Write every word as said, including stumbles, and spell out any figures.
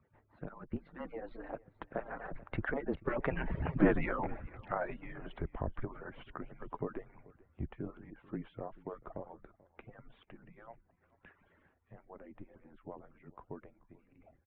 So with these videos, that uh, to create this broken video, I used a popular screen recording utility, free software called Cam Studio. And what I did is while I was recording the